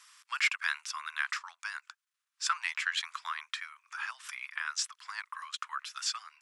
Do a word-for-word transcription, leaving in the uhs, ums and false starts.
Much depends on the natural bent. Some natures incline to the healthy as the plant grows towards the sun.